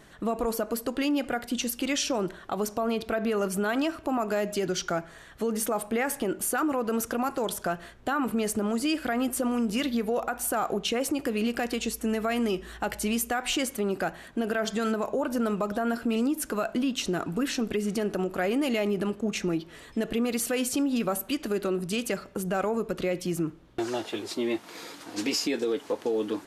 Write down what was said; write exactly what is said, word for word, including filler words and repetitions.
Вопрос о поступлении практически решен, а восполнять пробелы в знаниях помогает дедушка. Владислав Пляскин сам родом из Краматорска. Там в местном музее хранится мундир его отца, участника Великой Отечественной войны, активиста-общественника, награжденного орденом Богдана Хмельницкого лично бывшим президентом Украины Леонидом Кучмой. На примере своей семьи воспитывает он в детях здоровый патриотизм. Начали с ними беседовать по поводу